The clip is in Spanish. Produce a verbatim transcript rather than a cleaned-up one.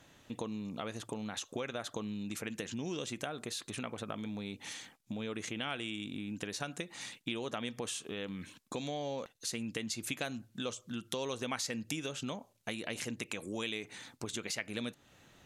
con, a veces con unas cuerdas, con diferentes nudos y tal, que es, que es una cosa también muy, muy original y interesante. Y luego también, pues, eh, cómo se intensifican los, todos los demás sentidos, ¿no? Hay, hay gente que huele, pues yo que sé, a kilómetros